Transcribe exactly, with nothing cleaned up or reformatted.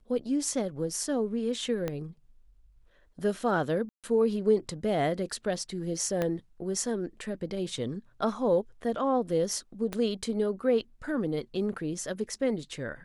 What you said was so reassuring." The father, before he went to bed, expressed to his son, with some trepidation, a hope that all this would lead to no great permanent increase of expenditure.